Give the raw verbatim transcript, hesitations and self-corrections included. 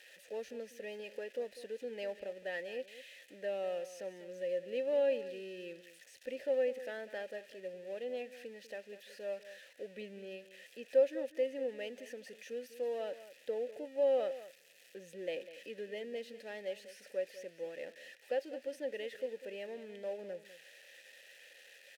в лошо настроение, което абсолютно не е оправдание да съм заядлива или сприхава и така нататък и да говоря някакви неща, които са обидни. И точно в тези моменти съм се чувствала толкова зле. И до ден днешен това е нещо, с което се боря. Когато допусна грешка, го приемам много на